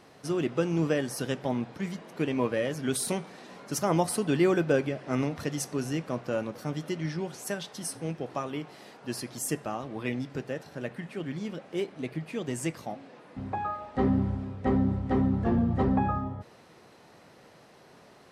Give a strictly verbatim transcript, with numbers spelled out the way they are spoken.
Les bonnes nouvelles se répandent plus vite que les mauvaises. Le son, ce sera un morceau de Léo le Bug, un nom prédisposé quant à notre invité du jour, Serge Tisseron, pour parler de ce qui sépare, ou réunit peut-être, la culture du livre et la culture des écrans.